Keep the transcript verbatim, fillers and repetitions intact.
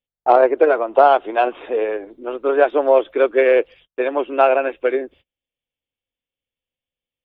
A ver, ¿qué te voy a contar? Al final, eh, nosotros ya somos, creo que tenemos una gran experiencia